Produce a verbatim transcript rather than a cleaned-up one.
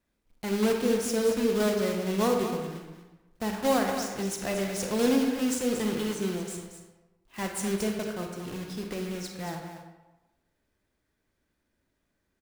and looking so bewildered and woebegone that Horace, in spite of his own increasing uneasiness, had some difficulty in keeping his breath.